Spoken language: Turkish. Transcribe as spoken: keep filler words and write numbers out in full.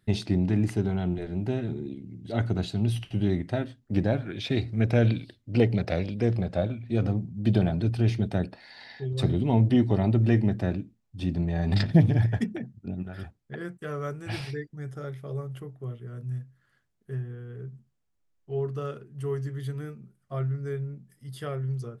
Gençliğimde, lise dönemlerinde e, arkadaşlarımla stüdyoya gider, gider şey metal, black metal, death metal ya da bir dönemde thrash metal Vay. çalıyordum ama büyük oranda black metalciydim yani. Dönemlerde. Evet ya, bende de black metal falan çok var yani. Ee, Orada Joy Division'ın albümlerinin iki albüm zaten.